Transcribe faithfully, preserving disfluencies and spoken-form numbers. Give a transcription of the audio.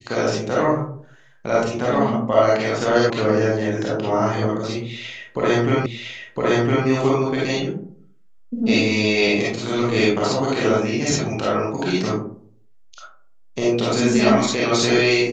a la cinta roja, a la tinta roja, para que no se vaya, que vaya a dañar el tatuaje o algo así. Por ejemplo, por ejemplo, el mío fue muy pequeño, Ujú. eh, entonces lo que pasó fue que las líneas se juntaron un poquito. Entonces, Ya. digamos que no se ve